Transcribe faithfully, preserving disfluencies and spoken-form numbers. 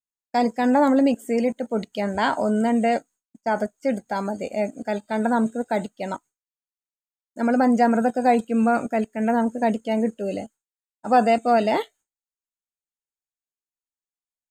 കൽക്കണ്ട നമ്മൾ മിക്സിയിലിട്ട് പൊടിക്കണ്ട, ഒന്നുണ്ട് ചതച്ചെടുത്താൽ മതി. കൽക്കണ്ട നമുക്ക് കടിക്കണം. നമ്മൾ പഞ്ചാമൃതമൊക്കെ കഴിക്കുമ്പോൾ കൽക്കണ്ട നമുക്ക് കടിക്കാൻ കിട്ടൂലേ, അപ്പോൾ അതേപോലെ